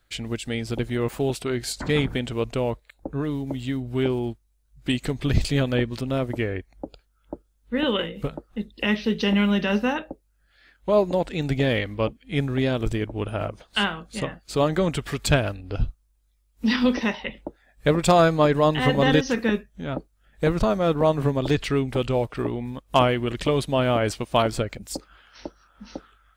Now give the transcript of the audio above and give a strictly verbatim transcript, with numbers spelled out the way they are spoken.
which means that if you are forced to escape into a dark room, you will be completely unable to navigate. Really? But, it actually genuinely does that? Well, not in the game, but in reality it would have. Oh, yeah. So, so I'm going to pretend. Okay. Every time I run and from a lit... That is a good... Yeah. Every time I run from a lit room to a dark room, I will close my eyes for five seconds.